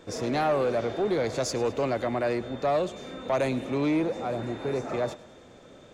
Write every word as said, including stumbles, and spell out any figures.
El Senado de la República, que ya se votó en la Cámara de Diputados, para incluir a las mujeres que hayan